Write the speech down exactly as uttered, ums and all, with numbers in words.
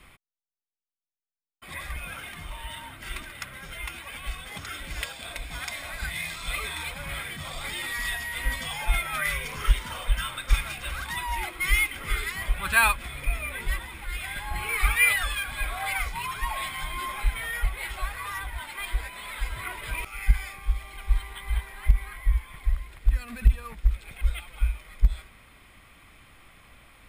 Watch out. You're on video.